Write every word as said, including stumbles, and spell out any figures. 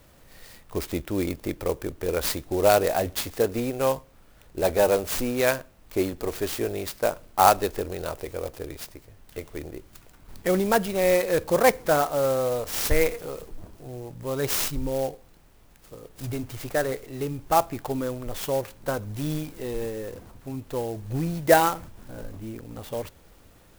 costituiti proprio per assicurare al cittadino la garanzia che il professionista ha determinate caratteristiche. E quindi è un'immagine eh, corretta eh, se eh, volessimo eh, identificare l'Enpapi come una sorta di eh, appunto guida, eh, di una sorta